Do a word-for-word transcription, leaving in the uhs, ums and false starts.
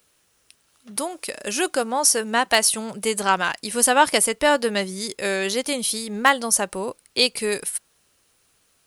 Donc, je commence ma passion des dramas. Il faut savoir qu'à cette période de ma vie, euh, j'étais une fille mal dans sa peau et que